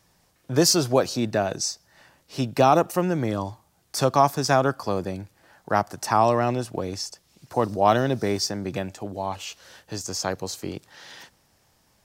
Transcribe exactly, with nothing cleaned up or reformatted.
This is what he does. He got up from the meal, took off his outer clothing, wrapped a towel around his waist, poured water in a basin, and began to wash his disciples' feet.